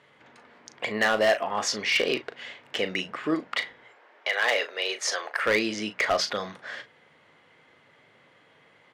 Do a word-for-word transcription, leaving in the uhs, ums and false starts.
And now that awesome shape can be grouped. And I have made some crazy custom